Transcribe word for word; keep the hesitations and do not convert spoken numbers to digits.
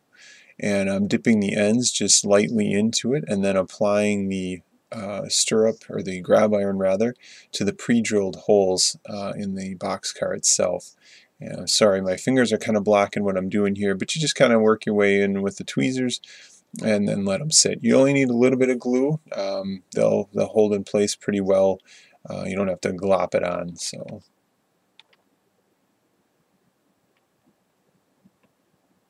And I'm dipping the ends just lightly into it and then applying the uh, stirrup, or the grab iron rather, to the pre-drilled holes uh, in the boxcar itself. And sorry, my fingers are kind of blocking what I'm doing here, but you just kind of work your way in with the tweezers and then let them sit. You only need a little bit of glue. Um, they'll, they'll hold in place pretty well. Uh, you don't have to glop it on. So.